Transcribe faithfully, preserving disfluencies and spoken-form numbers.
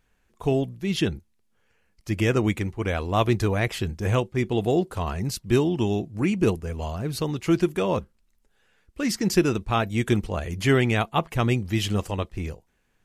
called Vision. Together we can put our love into action to help people of all kinds build or rebuild their lives on the truth of God. Please consider the part you can play during our upcoming Vision-a-thon appeal.